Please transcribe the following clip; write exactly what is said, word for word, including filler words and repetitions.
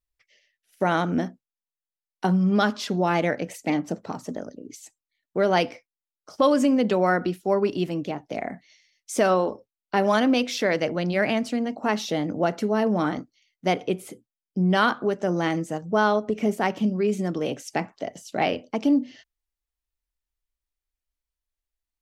from a much wider expanse of possibilities. We're like closing the door before we even get there. So I want to make sure that when you're answering the question, what do I want? That it's not with the lens of, well, because I can reasonably expect this, right? I can